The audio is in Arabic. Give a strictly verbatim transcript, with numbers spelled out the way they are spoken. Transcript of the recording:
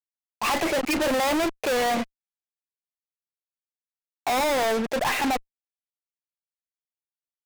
حتى كان في برنامج اه بتبقى حمل